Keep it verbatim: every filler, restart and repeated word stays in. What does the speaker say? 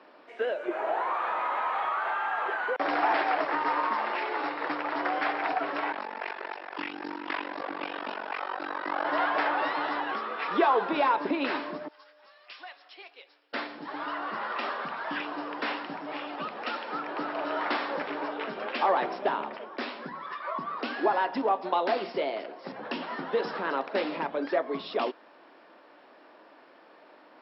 Yo, V I P. Let's kick it. All right, stop. While I do up my laces, this kind of thing happens every show.